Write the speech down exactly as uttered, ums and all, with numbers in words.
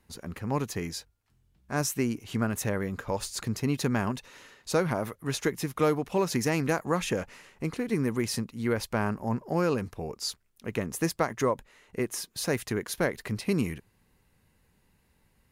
and commodities. As the humanitarian costs continue to mount, so have restrictive global policies aimed at Russia, including the recent U S ban on oil imports. Against this backdrop, it's safe to expect continued